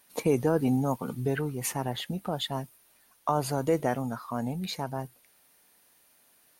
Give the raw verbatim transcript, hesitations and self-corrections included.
تعدادی نقل به روی سرش میپاشد، آزاده درون خانه میشود